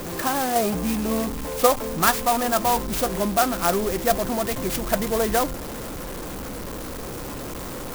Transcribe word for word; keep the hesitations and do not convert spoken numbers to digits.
খাই দিলো so much পাওনে নাপাও পিছত গম পাম আৰু এতিয়া প্ৰথমতে কেঁচু খাদিবলৈ যাও